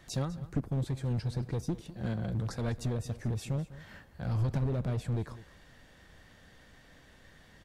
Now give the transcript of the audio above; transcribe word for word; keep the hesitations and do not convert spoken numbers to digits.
Tiens, plus prononcé que sur une chaussette classique, euh, donc ça va activer la circulation, euh, retarder l'apparition d'écran.